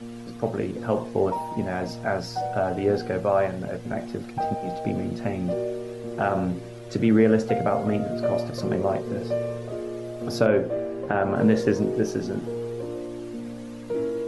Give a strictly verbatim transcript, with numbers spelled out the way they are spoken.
it's probably helpful if, you know, as, as uh, the years go by and OpenActive continues to be maintained, um, to be realistic about the maintenance cost of something like this. So, um, and this isn't, this isn't